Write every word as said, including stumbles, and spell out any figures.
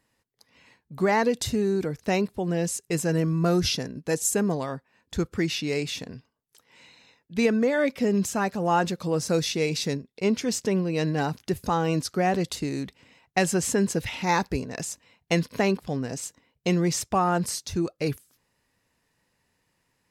Gratitude or thankfulness is an emotion that's similar to appreciation. The American Psychological Association, interestingly enough, defines gratitude as a sense of happiness and thankfulness in response to a